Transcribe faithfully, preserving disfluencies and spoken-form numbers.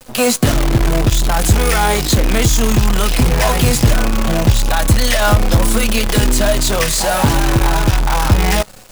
Against the move, start to right, check, make sure you looking right. Against the move, start to left, don't forget to touch yourself.